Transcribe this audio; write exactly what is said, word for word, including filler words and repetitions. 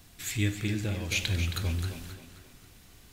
vier Bilder ausstellen konnte.